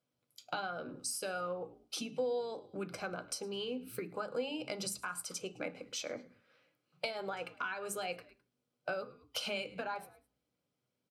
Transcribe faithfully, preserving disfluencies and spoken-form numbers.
Um, so people would come up to me frequently and just ask to take my picture. And like, I was like, okay, but I've